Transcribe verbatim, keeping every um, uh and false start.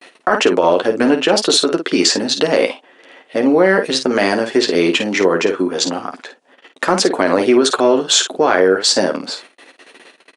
Archibald had been a justice of the peace in his day, and where is the man of his age in Georgia who has not? Consequently, he was called Squire Sims.